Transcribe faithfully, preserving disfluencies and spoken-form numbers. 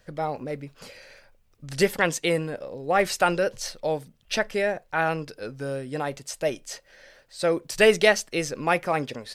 about maybe the difference in life standards of Czechia and the United States. So today's guest is Michael Angerus.